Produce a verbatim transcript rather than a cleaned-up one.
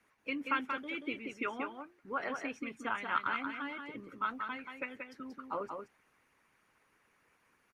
Infanteriedivision, wo er sich mit seiner Einheit im Frankreich-Feldzug aus